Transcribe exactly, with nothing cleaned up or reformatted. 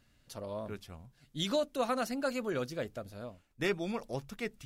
처럼. 그렇죠. 이것도 하나 생각해 볼 여지가 있다면서요. 내 몸을 어떻게